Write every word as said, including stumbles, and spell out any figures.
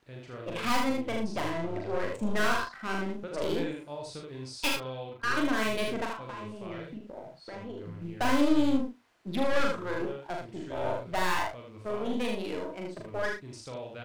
It hasn't been done, or it's not commonplace. Let's go ahead and also install. I mind it's about finding your people, right? Finding your group of people that believe in you and support. Install that.